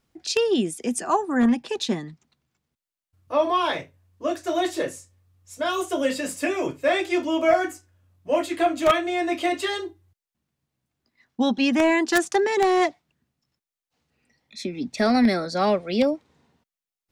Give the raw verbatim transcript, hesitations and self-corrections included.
Geez, it's over in the kitchen. Oh my! Looks delicious! Smells delicious too! Thank you, Bluebirds! Won't you come join me in the kitchen? We'll be there in just a minute. Should we tell them it was all real?